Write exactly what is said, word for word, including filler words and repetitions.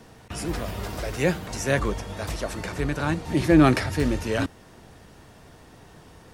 Super. Bei dir? Sehr gut. Darf ich auf einen Kaffee mit rein? Ich will nur einen Kaffee mit dir.